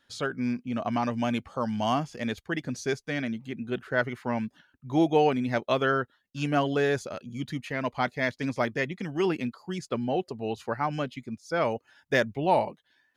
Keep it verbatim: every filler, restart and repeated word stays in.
certain, you know, amount of money per month, and it's pretty consistent, and you're getting good traffic from Google, and then you have other email lists, uh, YouTube channel, podcast, things like that, you can really increase the multiples for how much you can sell that blog.